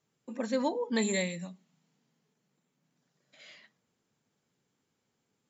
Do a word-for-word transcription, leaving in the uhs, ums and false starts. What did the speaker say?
ऊपर से वो नहीं रहेगा।